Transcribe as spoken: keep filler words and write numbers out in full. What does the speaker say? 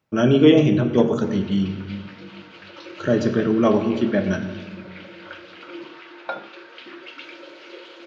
แล้วนี่ก็ยังเห็นทำตัวปกติดีใครจะไปรู้เราว่าเขาคิดแบบนั้น